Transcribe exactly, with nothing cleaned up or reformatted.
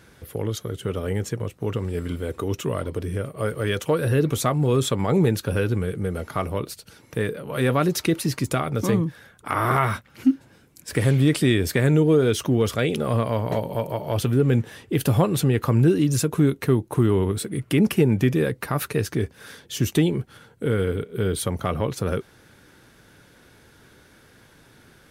forlagsredaktør, der ringede til mig og spurgte, om jeg ville være ghostwriter på det her. Og, og jeg tror, jeg havde det på samme måde, som mange mennesker havde det med, med, med Carl Holst. Det, og jeg var lidt skeptisk i starten og tænkte, mm. ah, skal han virkelig, skal han nu skue os ren og, og, og, og, og så videre. Men efterhånden, som jeg kom ned i det, så kunne jeg, kunne, kunne jo genkende det der kafkaske system, øh, øh, som Carl Holst havde.